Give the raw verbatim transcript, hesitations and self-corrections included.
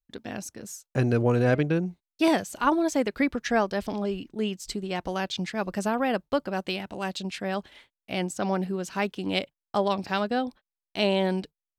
Damascus. And the one in Abingdon? Yes. I want to say the Creeper Trail definitely leads to the Appalachian Trail because I read a book about the Appalachian Trail and someone who was hiking it a long time ago. And